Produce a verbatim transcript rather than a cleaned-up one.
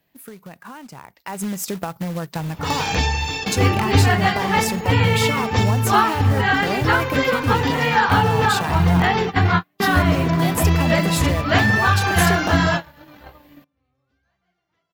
frequent contact as Mister Buckner worked on the car. Jake actually went by Mister Buckner's shop once he had her purring like a kitty again and all shined up. He had made plans to come to the strip and watch Mister Buckner